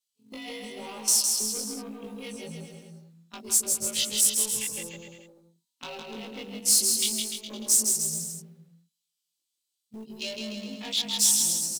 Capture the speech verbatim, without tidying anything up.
aby společně spolu, ale budeme mít součinit pomysl. Můj věrný až na smrt,